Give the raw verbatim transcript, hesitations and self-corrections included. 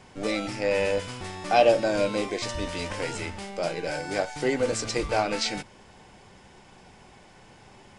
wing here. I don't know, maybe it's just me being crazy, but you know, we have three minutes to take down the chimp.